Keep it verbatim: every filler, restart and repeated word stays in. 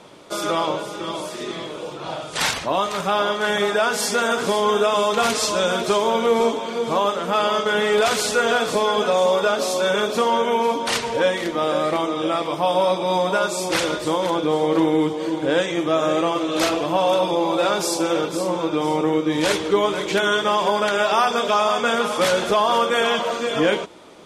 آن همه دست خدا دست تو بود، آن همه دست خدا دست تو بود، ای بر آن لبها و دست تو درود، ای بر آن لبها و دست تو درود. یک گل کنار القم فتاده، یک